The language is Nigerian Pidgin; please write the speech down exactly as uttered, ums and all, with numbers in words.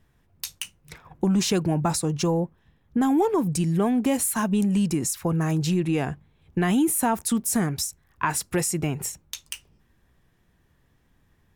Olusegun Obasanjo na one of the longest-serving leaders for Nigeria. Na him serve two terms as president.